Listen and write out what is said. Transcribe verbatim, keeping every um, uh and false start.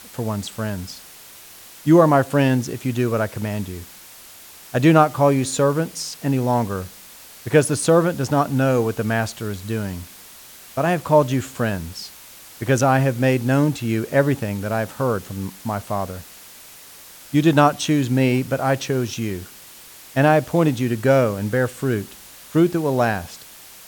for one's friends. You are my friends if you do what I command you. I do not call you servants any longer, because the servant does not know what the master is doing. But I have called you friends, because I have made known to you everything that I have heard from my Father. You did not choose me, but I chose you, and I appointed you to go and bear fruit, fruit that will last,